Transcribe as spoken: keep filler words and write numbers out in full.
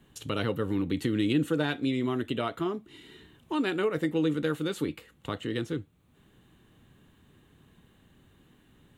But I hope everyone will be tuning in for that, media monarchy dot com. On that note, I think we'll leave it there for this week. Talk to you again soon.